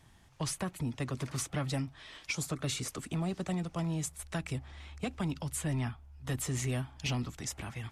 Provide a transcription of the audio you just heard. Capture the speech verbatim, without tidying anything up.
ostatni tego typu sprawdzian szóstoklasistów. I moje pytanie do pani jest takie, jak pani ocenia decyzję rządu w tej sprawie?